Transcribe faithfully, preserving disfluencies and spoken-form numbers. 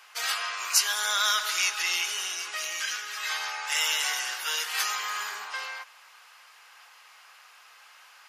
जा भी देंगे ऐ वतन।